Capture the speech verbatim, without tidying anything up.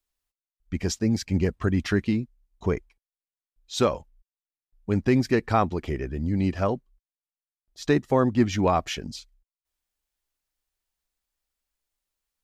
because things can get pretty tricky quick. So, when things get complicated and you need help, State Farm gives you options.